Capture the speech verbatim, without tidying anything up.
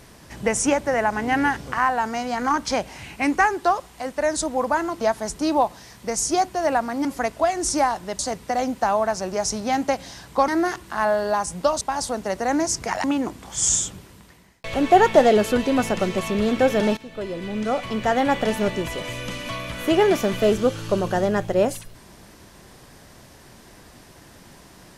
de siete de la mañana a la medianoche. En tanto, el tren suburbano día festivo de siete de la mañana en frecuencia de treinta horas del día siguiente, con a las dos paso entre trenes cada minutos. Entérate de los últimos acontecimientos de México y el mundo en Cadena tres Noticias. Síguenos en Facebook como Cadena tres,